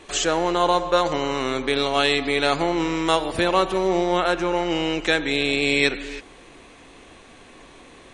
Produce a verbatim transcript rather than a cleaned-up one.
يخشون ربهم بالغيب لهم مغفرة وأجر كبير.